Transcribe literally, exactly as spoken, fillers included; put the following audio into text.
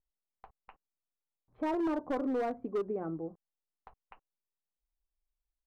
Chal mar kor lwasi godhiambo